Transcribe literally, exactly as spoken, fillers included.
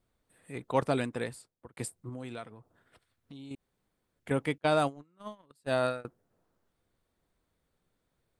Eh, córtalo en tres, porque es muy largo. Y creo que cada uno, o sea,